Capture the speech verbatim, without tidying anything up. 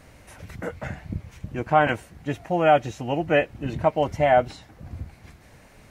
you'll kind of just pull it out just a little bit. There's a couple of tabs